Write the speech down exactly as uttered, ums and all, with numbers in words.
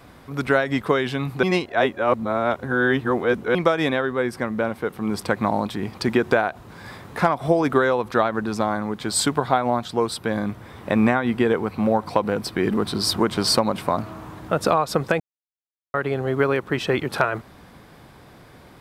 The drag equation. Anybody and everybody's going to benefit from this technology to get that kind of holy grail of driver design, which is super high launch, low spin, and now you get it with more club head speed, which is which is so much fun. That's awesome. Thank you, Marty, and we really appreciate your time.